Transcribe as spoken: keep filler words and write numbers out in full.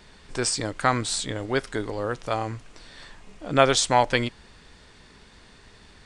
This you know comes you know with Google Earth. Um, another small thing.